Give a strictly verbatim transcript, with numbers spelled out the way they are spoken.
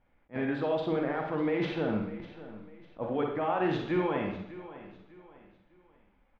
And it is also an affirmation of what God is doing